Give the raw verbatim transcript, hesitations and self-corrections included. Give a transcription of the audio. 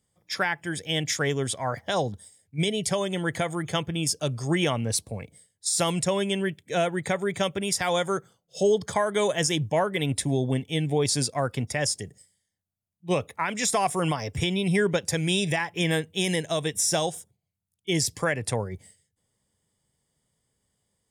tractors and trailers are held. Many towing and recovery companies agree on this point. Some towing and re- uh, recovery companies, however, hold cargo as a bargaining tool when invoices are contested. Look, I'm just offering my opinion here, but to me, that in, a, in and of itself is predatory.